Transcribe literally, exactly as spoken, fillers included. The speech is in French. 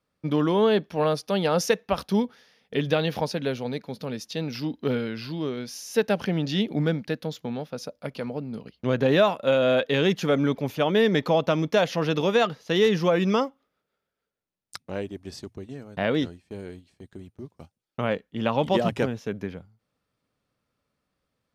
Ndolo et pour l'instant, il y a un set partout. Et le dernier Français de la journée, Constant Lestienne, joue, euh, joue euh, cet après-midi, ou même peut-être en ce moment, face à Cameron Norrie. Ouais, d'ailleurs, euh, Eric, tu vas me le confirmer, mais Corentin Moutet a changé de revers. Ça y est, il joue à une main. Ouais, il est blessé au poignet. Ouais, ah oui. Il fait, il fait comme il peut, quoi. Ouais, il a remporté il le premier set déjà.